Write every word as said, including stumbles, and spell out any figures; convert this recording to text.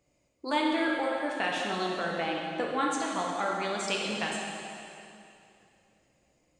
Lender or professional in Burbank that wants to help our real estate investment.